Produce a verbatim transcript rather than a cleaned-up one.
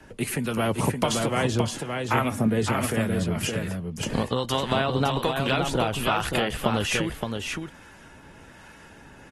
Ik vind dat wij op gepaste wijze aandacht aan deze affaire hebben besteed. Wij hadden namelijk ook een luisteraarsvraag gekregen van de shoot.